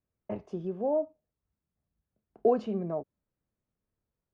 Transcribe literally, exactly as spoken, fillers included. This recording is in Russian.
Его очень много.